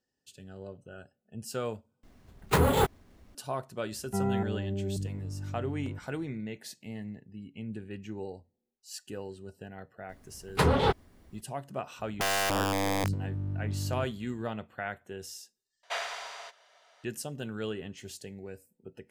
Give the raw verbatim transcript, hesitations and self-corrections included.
Interesting. I love that. And so talked about, you said something really interesting, is how do we how do we mix in the individual skills within our practices? You talked about how you start those, and I, I saw you run a practice, did something really interesting with with the